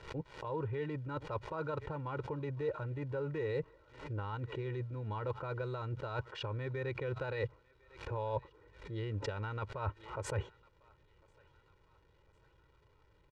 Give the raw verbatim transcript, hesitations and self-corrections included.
ಅವ್ರು ಹೇಳಿದ್ನ ತಪ್ಪಾಗಿ ಅರ್ಥ ಮಾಡ್ಕೊಂಡಿದ್ದೆ ಅಂದಿದ್ದಲ್ದೆ ನಾನು ಕೇಳಿದ್ನು ಮಾಡೋಕ್ಕಾಗಲ್ಲ ಅಂತ ಕ್ಷಮೆ ಬೇರೆ ಕೇಳ್ತಾರೆ. ಥೋ ಏನು ಜನನಪ್ಪ, ಅಸಹ್ಯ.